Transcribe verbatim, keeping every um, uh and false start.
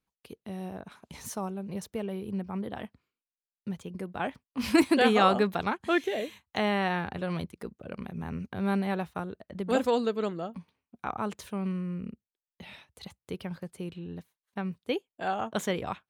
eh, salen, jag spelar ju innebandy där med ett gäng gubbar. Det är jag och gubbarna. Okay. Eh, eller de är inte gubbar, de är män. Men i alla fall. Det Vad är det för ålder på dem då? Allt från trettio kanske till femtio. Ja. Och så är det jag.